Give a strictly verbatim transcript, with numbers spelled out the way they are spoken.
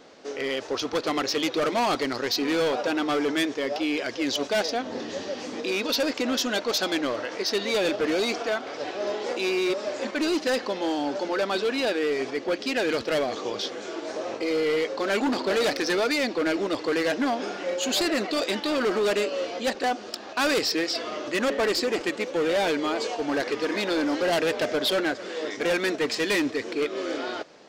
Eh, por supuesto a Marcelito Armoa, que nos recibió tan amablemente aquí, aquí en su casa. Y vos sabés que no es una cosa menor, es el Día del Periodista, y el periodista es como, como la mayoría de, de cualquiera de los trabajos. Eh, con algunos colegas te lleva bien, con algunos colegas no. Sucede en, to, en todos los lugares, y hasta a veces, de no parecer este tipo de almas, como las que termino de nombrar, de estas personas realmente excelentes, que